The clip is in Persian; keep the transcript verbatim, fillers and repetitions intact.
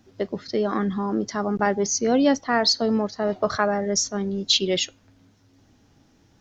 به گفته آنها میتوان بر بسیاری از ترس‌های مرتبط با خبررسانی چیره شد.